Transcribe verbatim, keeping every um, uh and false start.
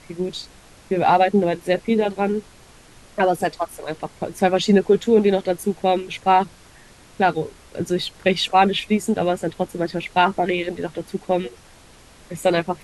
okay, gut, wir arbeiten halt sehr viel daran, aber es ist halt trotzdem einfach zwei verschiedene Kulturen, die noch dazukommen, Sprach klaro, also ich spreche Spanisch fließend, aber es sind trotzdem manchmal Sprachbarrieren, die noch dazukommen. Ist dann einfach